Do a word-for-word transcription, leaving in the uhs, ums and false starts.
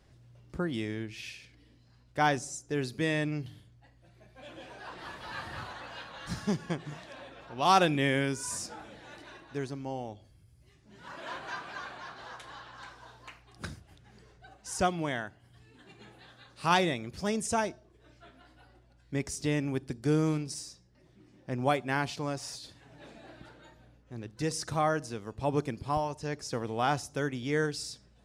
Per usual. Guys, there's been a lot of news. There's a mole. Somewhere. Hiding in plain sight. Mixed in with the goons and white nationalists and the discards of Republican politics over the last thirty years.